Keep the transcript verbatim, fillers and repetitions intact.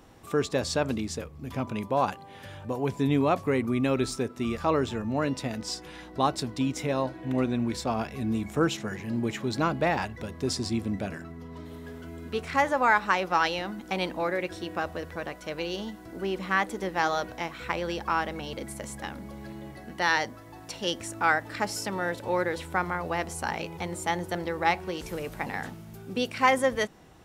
first S seventies that the company bought. But with the new upgrade, we noticed that the colors are more intense, lots of detail, more than we saw in the first version, which was not bad, but this is even better. Because of our high volume, and in order to keep up with productivity, we've had to develop a highly automated system that takes our customers' orders from our website and sends them directly to a printer. Because of this